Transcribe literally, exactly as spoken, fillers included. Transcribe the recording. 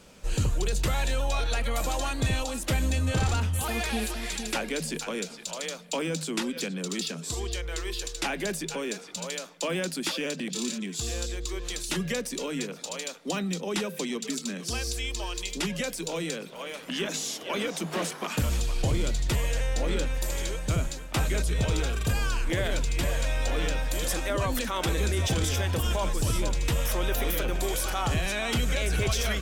Would it spread you out like a rapper one day we spending the rubber? Oh yeah. I get it, oh yeah. Oh yeah. Oh yeah to root generations. Root generation. I get it, oh yeah. Oh yeah. Oh yeah to share the good news. Share the good news. You get it, oh yeah. Oh yeah. One day, oh yeah for your business. Plenty money. We get it, oh yeah. Oh yeah. Yes, oh yeah to prosper. Oh yeah. Oh yeah. Uh, I get it, oh yeah. Yeah. Oh yeah. It's an era of calm and nature, strength of purpose. Prolific for the most high. N H Street.